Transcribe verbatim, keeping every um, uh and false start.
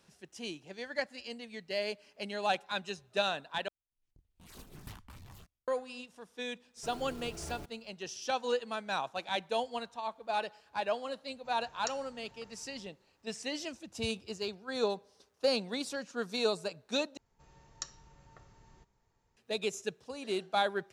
fatigue. Have you ever got to the end of your day and you're like, I'm just done. I don't we eat for food, someone makes something and just shovel it in my mouth. Like, I don't want to talk about it. I don't want to think about it. I don't want to make a decision. Decision fatigue is a real thing. Research reveals that good that gets depleted by repeat